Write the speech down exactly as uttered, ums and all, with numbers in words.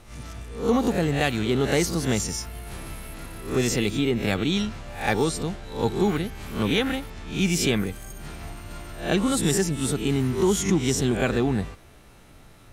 Toma tu calendario y anota estos meses. Puedes elegir entre abril, agosto, octubre, noviembre y diciembre. Algunos meses incluso tienen dos lluvias en lugar de una.